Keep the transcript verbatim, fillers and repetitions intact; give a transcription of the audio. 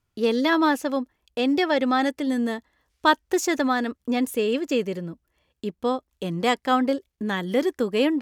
എല്ലാ മാസവും എൻറെ വരുമാനത്തിൽ നിന്ന് പത്ത് ശതമാനം ഞാൻ സേവ് ചെയ്തിരുന്നു; ഇപ്പോ എൻറെ അക്കൗണ്ടിൽ നല്ലൊരു തുകയുണ്ട്.